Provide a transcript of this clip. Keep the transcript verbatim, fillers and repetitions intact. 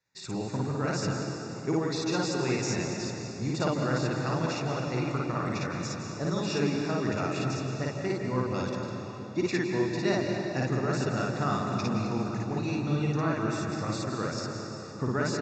Tool from Progressive. It works just the way it sounds. You tell Progressive how much you want to pay for car insurance, and they'll show you coverage options that fit your budget. Get your quote today at Progressive dot com and join the over twenty-eight million drivers who trust Progressive. Progressive